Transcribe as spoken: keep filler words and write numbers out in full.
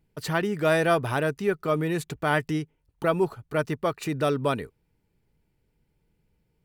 पछाडि गएर भारतीय कम्युनिस्ट पार्टी प्रमुख प्रतिपक्षी दल बन्यो।